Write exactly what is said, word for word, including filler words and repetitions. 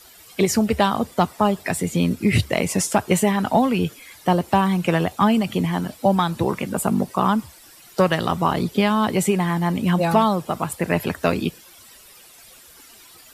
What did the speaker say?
Eli sun pitää ottaa paikkasi siinä yhteisössä, ja sehän oli tälle päähenkilölle ainakin hän oman tulkintansa mukaan todella vaikeaa, ja siinähän hän ihan Joo. valtavasti reflektoi